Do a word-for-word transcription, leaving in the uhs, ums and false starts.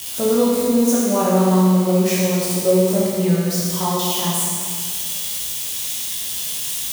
The little pools of water along the low shores glowed like mirrors of polished jasmine.